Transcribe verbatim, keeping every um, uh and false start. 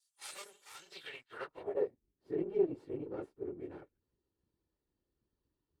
அவர் ஆந்தைகளை துரத்திவிட சிருங்கேரி ஸ்ரீனிவாஸ் விரும்பினார்.